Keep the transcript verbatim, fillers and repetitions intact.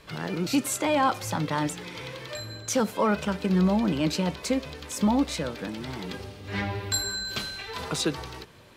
And she'd stay up sometimes till four o'clock in the morning, and she had two small children then. I said,